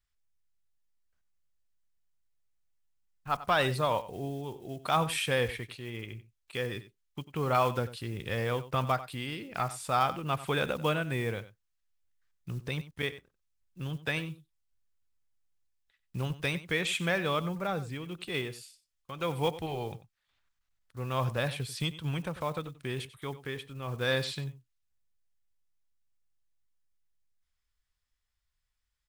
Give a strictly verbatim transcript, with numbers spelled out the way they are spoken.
Rapaz, ó, o, o carro-chefe que, que é cultural daqui é o tambaqui assado na folha da bananeira. Não tem, pe... não tem, não tem peixe melhor no Brasil do que esse. Quando eu vou pro, pro Nordeste, eu sinto muita falta do peixe, porque o peixe do Nordeste.